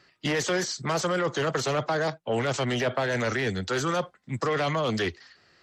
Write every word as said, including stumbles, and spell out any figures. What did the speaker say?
Y eso es más o menos lo que una persona paga o una familia paga en arriendo. Entonces, una, un programa donde